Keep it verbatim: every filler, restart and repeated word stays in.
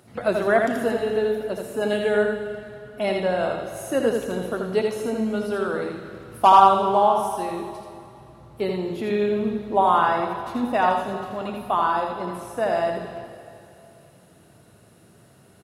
As a representative, a senator, and a citizen from Dixon, Missouri, filed a lawsuit in July two thousand twenty-five and said,